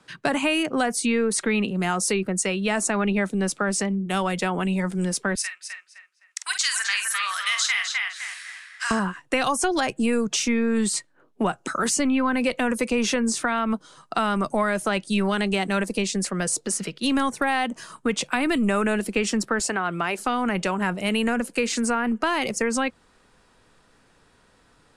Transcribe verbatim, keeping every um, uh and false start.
But Hey lets you screen emails. So you can say, yes, I want to hear from this person. No, I don't want to hear from this person. Which is a nice little addition. Ah, they also let you choose what person you want to get notifications from, um, or if like you want to get notifications from a specific email thread, which I am a no notifications person on my phone. I don't have any notifications on, but if there's like